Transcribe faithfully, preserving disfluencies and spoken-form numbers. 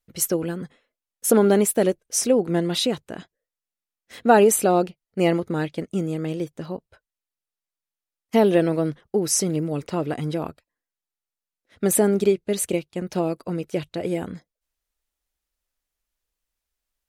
pistolen, som om den istället slog med en machete. Varje slag ner mot marken inger mig lite hopp. Hellre någon osynlig måltavla än jag. Men sen griper skräcken tag om mitt hjärta igen.